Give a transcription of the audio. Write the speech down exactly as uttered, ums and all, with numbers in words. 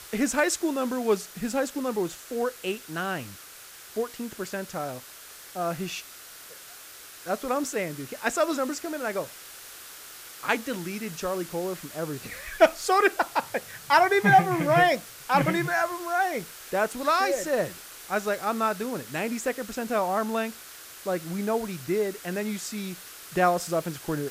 his high school number was his high school number was four eighty-nine, fourteenth percentile. Uh, his sh- that's what I'm saying, dude. I saw those numbers come in and I go, I deleted Charlie Kolar from everything. So did I. I don't even have him ranked. I don't even have him ranked. That's what Shit. I said. I was like, I'm not doing it. ninety-second percentile arm length. Like, we know what he did. And then you see Dallas's offensive coordinator